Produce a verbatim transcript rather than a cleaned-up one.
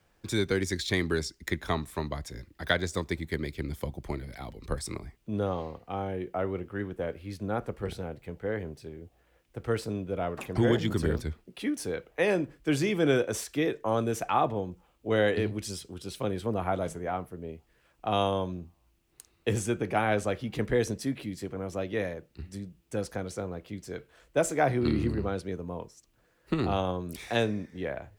to the thirty-six Chambers could come from Baten. Like, I just don't think you can make him the focal point of the album, personally. No, I, I would agree with that. He's not the person I'd compare him to. The person that I would compare him to. Who would you compare him to? Q-Tip. And there's even a, a skit on this album where it, mm-hmm. which is which is funny. It's one of the highlights of the album for me. Um, is that the guy is like, he compares him to Q-Tip, and I was like, yeah, dude does kind of sound like Q-Tip. That's the guy who mm. he reminds me of the most. Hmm. Um, and yeah,